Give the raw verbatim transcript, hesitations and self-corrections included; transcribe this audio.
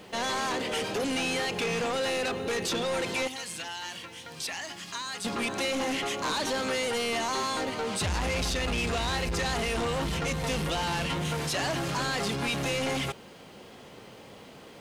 दुनिया के रोले रप्पे छोड़ के हजार चल आज बीते हैं आजा मेरे यार, चाहे शनिवार चाहे हो इतवार, चल आज बीते हैं।